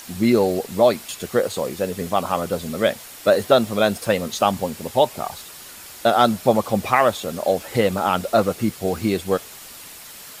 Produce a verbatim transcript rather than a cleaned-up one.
real right to criticise anything Van Hammer does in the ring, but it's done from an entertainment standpoint for the podcast, and from a comparison of him and other people he has worked